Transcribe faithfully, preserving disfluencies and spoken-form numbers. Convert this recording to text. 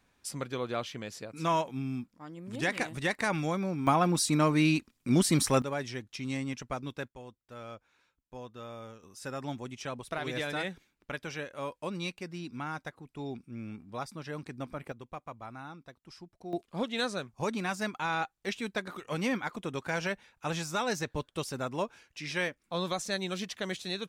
smrdelo ďalší mesiac? No, m- vďaka, vďaka môjmu malému synovi musím sledovať, že či nie je niečo padnuté pod, pod sedadlom vodiča alebo spolujazca. Pretože on niekedy má takú tú vlastnosť, že on keď napríklad dopápa banán, tak tú šupku hodí na zem. Hodí na zem a ešte tak, neviem ako to dokáže, ale že zaleze pod to sedadlo, čiže... On vlastne ani nožičkami ešte nedo,